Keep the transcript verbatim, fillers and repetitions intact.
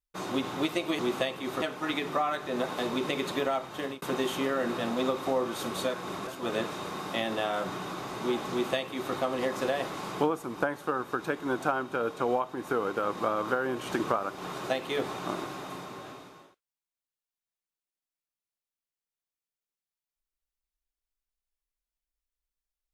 We, we think we, we thank you for a pretty good product, and, and we think it's a good opportunity for this year, and, and we look forward to some success with it. And uh, we, we thank you for coming here today. Well, listen, thanks for, for taking the time to, to walk me through it. A, a very interesting product. Thank you. Uh,